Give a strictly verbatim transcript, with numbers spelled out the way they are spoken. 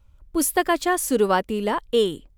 पुस्तकाच्या सुरुवातीला ए.